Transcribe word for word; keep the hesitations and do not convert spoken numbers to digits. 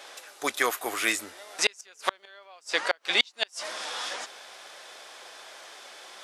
путевку в жизнь. Здесь я сформировался как личность.